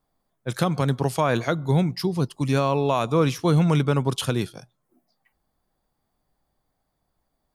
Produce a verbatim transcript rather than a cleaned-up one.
الكمباني بروفايل حقهم تشوفه تقول يا الله ذولي شوي هم اللي بنوا برج خليفة.